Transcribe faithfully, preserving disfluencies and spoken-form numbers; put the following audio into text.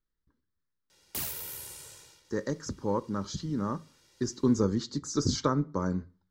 Der Export nach China ist unser wichtigstes Standbein.